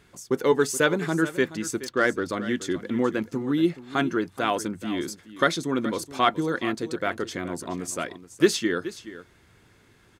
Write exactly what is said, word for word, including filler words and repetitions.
With over seven hundred fifty subscribers on YouTube and more than three hundred thousand views, Crush is one of the most popular anti-tobacco channels on the site. This year,